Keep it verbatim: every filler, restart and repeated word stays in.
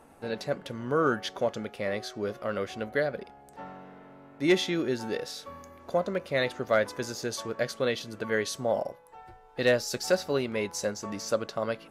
an attempt to merge quantum mechanics with our notion of gravity. The issue is this. Quantum mechanics provides physicists with explanations of the very small. It has successfully made sense of the subatomic